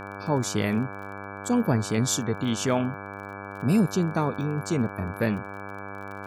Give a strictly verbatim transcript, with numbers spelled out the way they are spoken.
好贤、专管闲事的弟兄，没有尽到应尽的本分，